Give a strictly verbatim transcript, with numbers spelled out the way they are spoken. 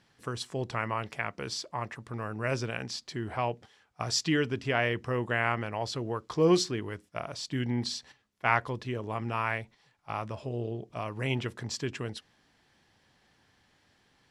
first full-time on-campus entrepreneur in residence to help uh, steer the T I A program and also work closely with uh, students, faculty, alumni, uh, the whole uh, range of constituents.